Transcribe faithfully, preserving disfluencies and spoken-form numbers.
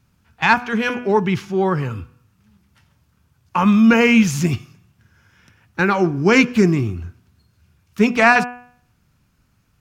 after him or before him. Amazing. An awakening. Think as